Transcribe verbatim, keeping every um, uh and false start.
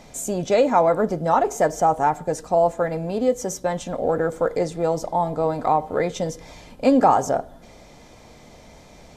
C J, however, did not accept South Africa's call for an immediate suspension order for Israel's ongoing operations in Gaza.